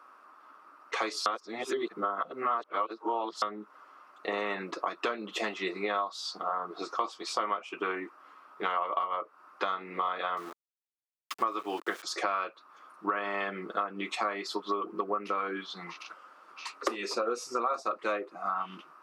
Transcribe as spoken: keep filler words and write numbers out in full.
case as well, and I don't need to change anything else. Um, this has cost me so much to do. You know, I've, I've done my um, motherboard, graphics card, RAM, uh, new case, also the windows, and so yeah. So this is the last update. Um,